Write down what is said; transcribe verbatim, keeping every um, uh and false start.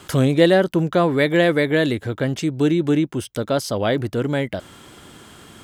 थंय गेल्यार तुमकां वेगळ्या वेगळ्या लेखकांचीं बरीं बरीं पुस्तकां सवाय भितर मेळटात.